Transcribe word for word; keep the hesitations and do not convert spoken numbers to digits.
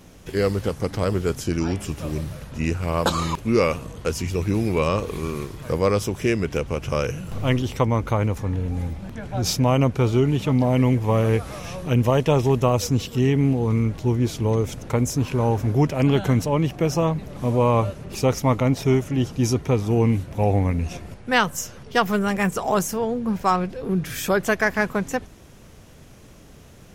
Eher mit der Partei, mit der C D U zu tun. Die haben früher, als ich noch jung war, da war das okay mit der Partei. Eigentlich kann man keine von denen nehmen. Das ist meine persönliche Meinung, weil ein Weiter so darf es nicht geben und so wie es läuft, kann es nicht laufen. Gut, andere können es auch nicht besser, aber ich sag's mal ganz höflich, diese Person brauchen wir nicht. Merz. Ja, von seinen ganzen Äußerungen war und Scholz hat gar kein Konzept.